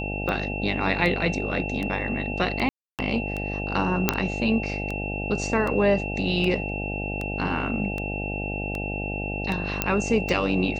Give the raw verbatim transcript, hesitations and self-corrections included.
but you know, I, I, I do like the environment. But anyway, um, I think let's start with the, um, uh, I would say deli meat